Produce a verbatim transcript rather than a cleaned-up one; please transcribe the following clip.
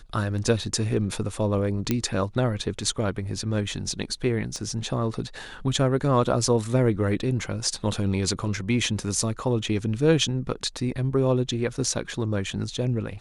I am indebted to him for the following detailed narrative describing his emotions and experiences in childhood, which I regard as of very great interest, not only as a contribution to the psychology of inversion, but to the embryology of the sexual emotions generally.